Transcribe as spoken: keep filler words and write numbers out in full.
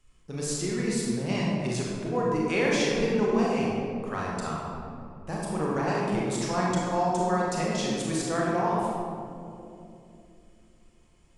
"The mysterious man is aboard the airship hidden away," cried Tom. "That's what Eradicate was trying to call to our attention as we started off."